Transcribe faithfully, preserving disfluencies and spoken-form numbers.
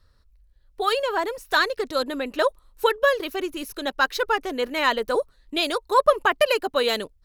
పోయిన వారం స్థానిక టోర్నమెంట్లో ఫుట్బాల్ రిఫరీ తీసుకున్న పక్షపాత నిర్ణయాలతో నేను కోపం పట్టలేకపోయాను.